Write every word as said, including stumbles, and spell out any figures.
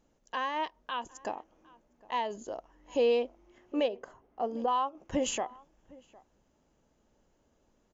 I ask as he make a long picture.